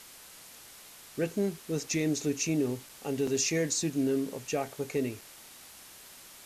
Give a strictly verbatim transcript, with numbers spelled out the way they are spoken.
Written with James Lucchino under the shared pseudonym of Jack McKinney.